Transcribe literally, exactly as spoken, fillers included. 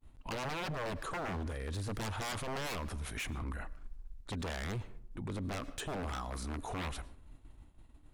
On an ordinary cool day, it is about half a mile to the fishmonger. Today, it was about two miles and a quarter.